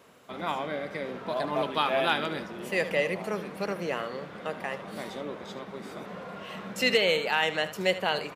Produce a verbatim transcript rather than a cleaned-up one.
No, vabbè, che un po' no, che non lo parlo, dai, vabbè. Sì, ok, riproviamo. Ok. Dai, Gianluca, ce la puoi fare. Today I met Metal